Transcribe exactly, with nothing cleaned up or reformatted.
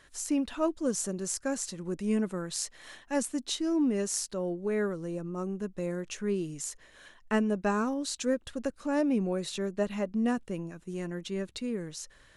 seemed hopeless and disgusted with the universe as the chill mist stole warily among the bare trees, and the boughs dripped with a clammy moisture that had nothing of the energy of tears.